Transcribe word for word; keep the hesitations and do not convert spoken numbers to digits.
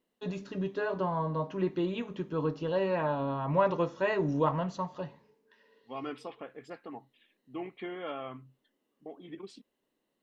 de distributeurs dans, dans tous les pays où tu peux retirer à, à moindre frais ou voire même sans frais. Voire même sans frais, exactement. Donc, euh, bon, il est aussi